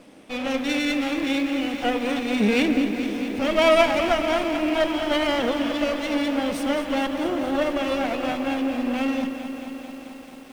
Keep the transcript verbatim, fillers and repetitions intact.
الذين من قبلهم فليعلمن الله الذين صدقوا ولا